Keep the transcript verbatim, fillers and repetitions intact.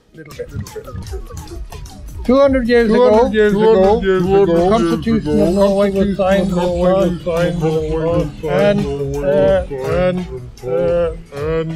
Little bit, little bit, little bit. two hundred years ago, two hundred years ago, the Constitution of Norway was signed and